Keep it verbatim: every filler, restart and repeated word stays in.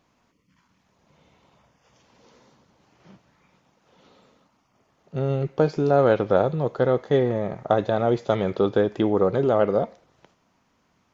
Mm, pues la verdad, no creo que hayan avistamientos de tiburones, la verdad.